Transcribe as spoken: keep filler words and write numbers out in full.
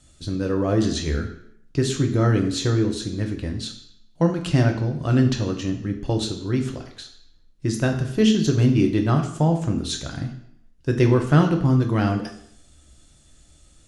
that arises here, disregarding serial significance, or mechanical, unintelligent, repulsive reflex, is that the fishes of India did not fall from the sky, that they were found upon the ground